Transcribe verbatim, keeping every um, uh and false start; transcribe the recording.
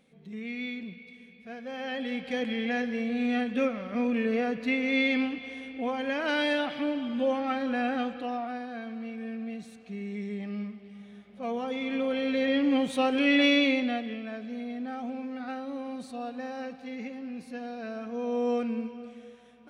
فذلك الذي يدع اليتيم ولا يحض على طعام المسكين فويل للمصلين الذين هم عن صلاتهم ساهون